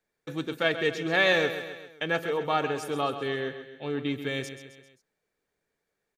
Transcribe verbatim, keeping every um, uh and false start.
with the fact that you have an Efe Obada that's still out there on your defense.